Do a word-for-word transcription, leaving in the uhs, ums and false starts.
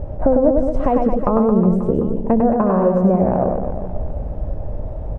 Her lips tightened ominously, and her eyes narrowed.